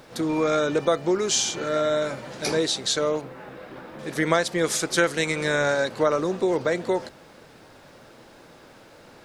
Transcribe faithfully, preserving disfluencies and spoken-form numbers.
To uh, Lebak Bulus, uh, amazing. So it reminds me of uh, traveling in uh, Kuala Lumpur or Bangkok.